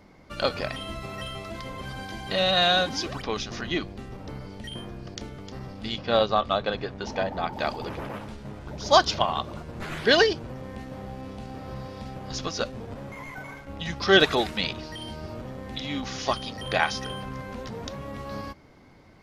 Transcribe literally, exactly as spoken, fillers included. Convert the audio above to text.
Okay. And super potion for you. Because I'm not gonna get this guy knocked out with a sludge bomb. Really? I suppose that you criticaled me. You fucking bastard.